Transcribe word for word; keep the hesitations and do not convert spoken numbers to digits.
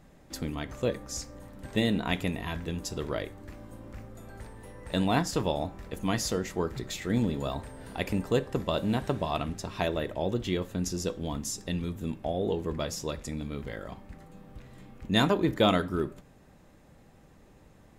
between my clicks. Then I can add them to the right. And last of all, if my search worked extremely well, I can click the button at the bottom to highlight all the geofences at once and move them all over by selecting the move arrow. Now that we've got our group,